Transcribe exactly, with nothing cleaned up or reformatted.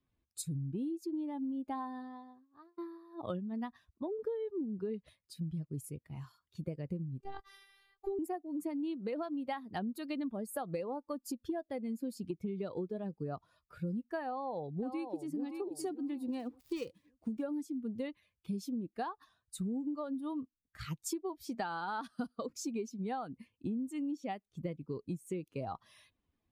준비 중이랍니다. 아, 얼마나 몽글몽글 준비하고 있을까요? 기대가 됩니다. 공사공사님, 매화입니다. 남쪽에는 벌써 매화꽃이 피었다는 소식이 들려오더라고요. 그러니까요. 모두의 퀴즈생활 청취자분들 중에 혹시 구경하신 분들 계십니까? 좋은 건 좀 같이 봅시다. 혹시 계시면 인증샷 기다리고 있을게요.